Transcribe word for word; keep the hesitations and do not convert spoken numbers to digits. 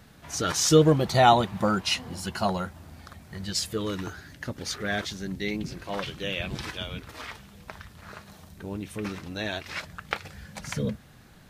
It's a silver metallic birch is the color, and just fill in a couple scratches and dings and call it a day. I don't think I would go any further than that. Still a